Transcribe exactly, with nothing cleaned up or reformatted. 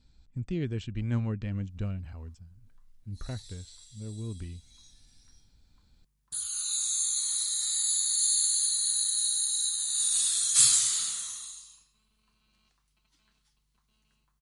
In theory, there should be no more damage done in Howard's End. In practice, there will be.